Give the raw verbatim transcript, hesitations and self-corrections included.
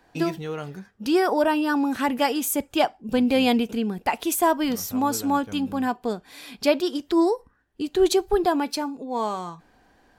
Ifnya orang ke? Dia orang yang menghargai setiap benda yang diterima. Tak kisah apa you, small-small thing pun apa. Jadi itu, itu je pun dah macam, wah.